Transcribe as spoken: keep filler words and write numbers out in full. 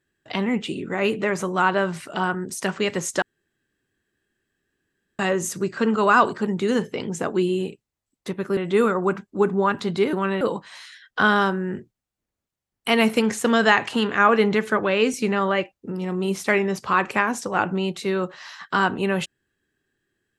energy, right? There's a lot of um, stuff we had to study because we couldn't go out. We couldn't do the things that we typically do or would, would want to do, want to do. Um, and I think some of that came out in different ways, you know, like, you know, me starting this podcast allowed me to, um, you know,